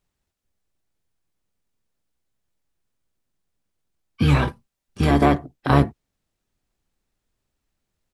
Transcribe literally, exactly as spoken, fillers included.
Yeah. Yeah, that I